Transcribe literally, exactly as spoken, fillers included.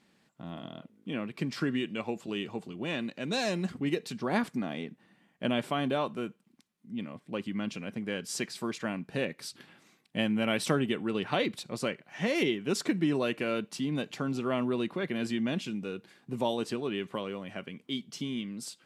uh, you know, to contribute and to hopefully, hopefully win. And then we get to draft night, and I find out that, you know, like you mentioned, I think they had six first round picks. And then I started to get really hyped. I was like, hey, this could be like a team that turns it around really quick. And as you mentioned, the the volatility of probably only having eight teams